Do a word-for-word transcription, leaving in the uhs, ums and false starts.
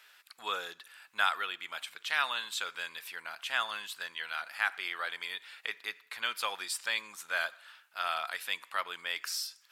would not really be much of a challenge. So then if you're not challenged, then you're not happy, right? I mean, it, it, it connotes all these things that uh, I think probably makes